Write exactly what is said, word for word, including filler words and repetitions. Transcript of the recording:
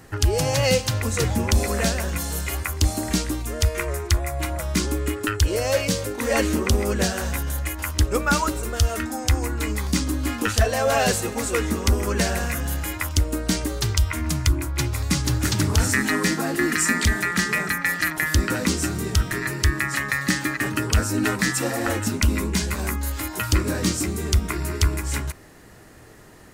Yeah, uzodlula. Yeah, kuyadlula. Noma unzima kakhulu, uhlale wazi kuzodlula. Wazi nawibalisa njalo, kufika izinyembezi. Wazi nawithatha inkinga yami, kufika izinyembezi.